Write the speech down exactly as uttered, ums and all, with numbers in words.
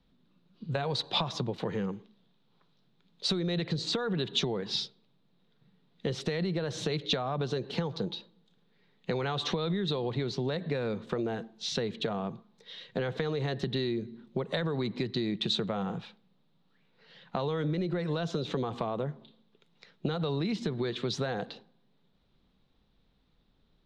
That was possible for him. So he made a conservative choice. Instead, he got a safe job as an accountant. And when I was twelve years old, he was let go from that safe job. And our family had to do whatever we could do to survive. I learned many great lessons from my father, not the least of which was that